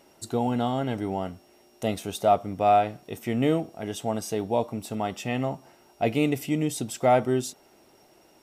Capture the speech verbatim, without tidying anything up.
What's going on, everyone? Thanks for stopping by. If you're new, I just want to say welcome to my channel. I gained a few new subscribers.